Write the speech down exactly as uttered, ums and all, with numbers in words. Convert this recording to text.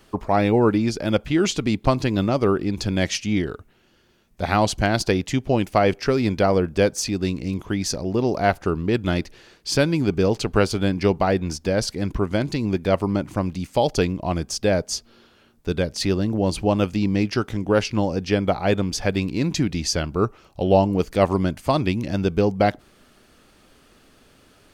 priorities and appears to be punting another into next year. The House passed a two point five trillion dollars debt ceiling increase a little after midnight, sending the bill to President Joe Biden's desk and preventing the government from defaulting on its debts. The debt ceiling was one of the major congressional agenda items heading into December, along with government funding and the Build Back